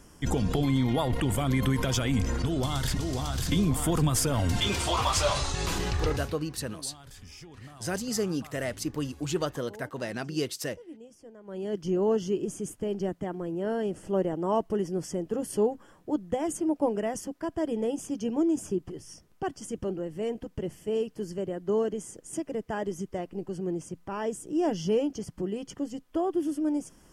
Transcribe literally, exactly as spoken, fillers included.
E compõem o Alto Vale do Itajaí. No ar, no ar, informação. Informação. Pro datový přenos. Zařízení, které připojí uživatel k takové nabíječce. Na manhã de hoje e se estende até amanhã em Florianópolis, no Centro-Sul, o décimo Congresso Catarinense de Municípios. Participam do evento prefeitos, vereadores, secretários e técnicos municipais e agentes políticos de todos os municípios.